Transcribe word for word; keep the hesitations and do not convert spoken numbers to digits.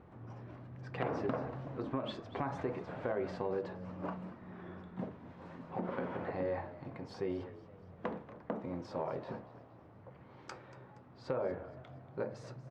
It's coated. As much as it's plastic, it's very solid. Pop it open here, you can see the inside. So let's